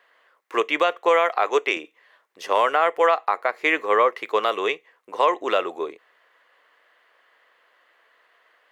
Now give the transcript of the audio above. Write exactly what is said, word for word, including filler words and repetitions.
প্ৰতিবাদ কৰাৰ আগতেই ঝৰ্ণাৰ পৰা আকাশীৰ ঘৰৰ ঠিকনালৈ ঘৰ ওলালোগৈ।